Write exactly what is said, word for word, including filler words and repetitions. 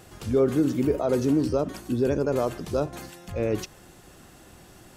Gördüğünüz gibi aracımızla üzerine kadar rahatlıkla e,